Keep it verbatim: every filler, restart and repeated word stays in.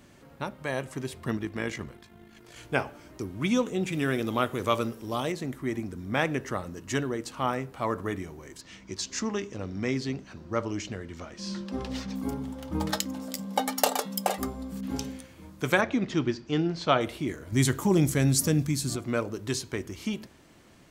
Not bad for this primitive measurement. Now, the real engineering in the microwave oven lies in creating the magnetron that generates high-powered radio waves. It's truly an amazing and revolutionary device. The vacuum tube is inside here. These are cooling fins, thin pieces of metal that dissipate the heat.